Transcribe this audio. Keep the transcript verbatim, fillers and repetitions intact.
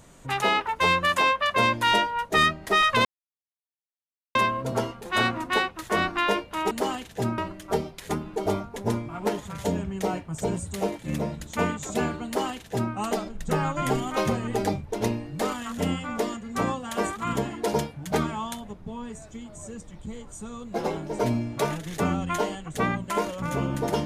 Sister Kate so nice. Everybody in her small neighborhood